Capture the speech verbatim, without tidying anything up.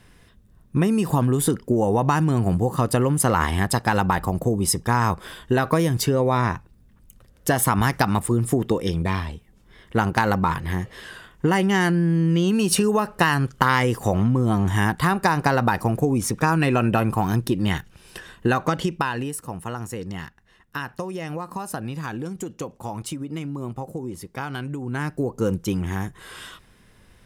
ไม่มีความรู้สึกกลัวว่าบ้านเมืองของพวกเขาจะล่มสลายฮะจากการระบาดของโควิด สิบเก้า แล้วก็ยังเชื่อว่าจะสามารถกลับมาฟื้นฟูตัวเองได้หลังการระบาดฮะรายงานนี้มีชื่อว่าการตายของเมืองฮะท่ามกลางการระบาดของโควิด สิบเก้า ในลอนดอนของอังกฤษเนี่ยแล้วก็ที่ปารีสของฝรั่งเศสเนี่ยอาจโต้แย้งว่าข้อสันนิษฐานเรื่องจุดจบของชีวิตในเมืองเพราะโควิด สิบเก้า นั้นดูน่ากลัวเกินจริงฮะ